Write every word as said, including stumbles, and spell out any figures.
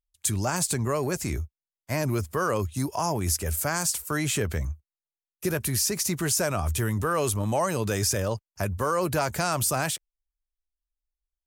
to last and grow with you. And with Burrow, you always get fast, free shipping. Get up to sixty percent off during Burrow's Memorial Day sale at burrow dot com slash